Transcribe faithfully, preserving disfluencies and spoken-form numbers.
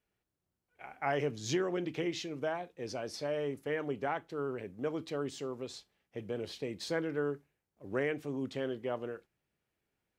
I have zero indication of that. As I say, family doctor, had military service, had been a state senator, ran for lieutenant governor.